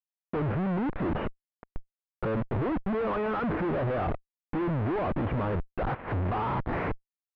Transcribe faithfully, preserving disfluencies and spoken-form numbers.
Und wie mutig! Ähm, holt mir euren Anführer her! Den Wurf, ich mein, das war's!